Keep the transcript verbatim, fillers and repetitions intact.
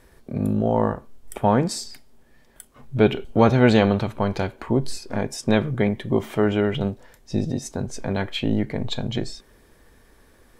more points, but whatever the amount of points I've put, uh, it's never going to go further than this distance, and actually you can change this.